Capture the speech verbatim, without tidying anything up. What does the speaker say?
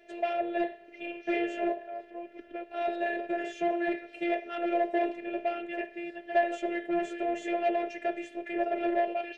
spalle, il peso contro tutte le persone che hanno i loro conti nelle banche, penso che questo sia una logica distruttiva dell'Europa.